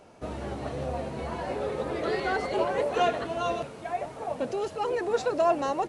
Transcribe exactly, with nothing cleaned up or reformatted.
Pa tu sploh ne bo šlo dol, imamo